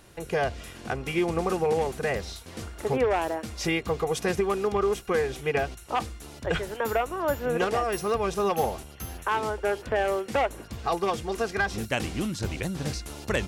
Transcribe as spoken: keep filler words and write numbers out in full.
Que em digui un número de l'u al tres. Què com... diu ara? Sí, com que vostès diuen números, doncs pues, mira... Oh, això és una broma o és una veritat? No, no, és de debò, és de debò. Ah, doncs el dos. El dos, moltes gràcies. De dilluns a divendres, prem